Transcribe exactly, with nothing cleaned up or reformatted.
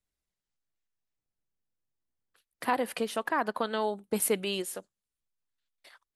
Cara, eu fiquei chocada quando eu percebi isso.